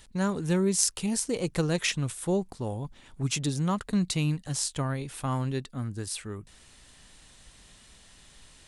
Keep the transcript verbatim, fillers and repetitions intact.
Now, there is scarcely a collection of folklore which does not contain a story founded on this root.